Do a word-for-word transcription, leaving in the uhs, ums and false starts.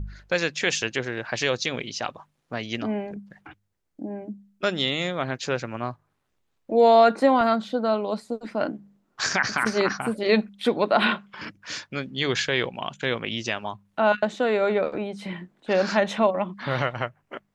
但是确实就是还是要敬畏一下吧，万一呢？嗯，对不对？嗯，那您晚上吃的什么呢？我今天晚上吃的螺蛳粉，哈哈自己自哈哈。己煮的。那你有舍友吗？舍友没意见吗？呃，舍友有意见，觉得太臭了。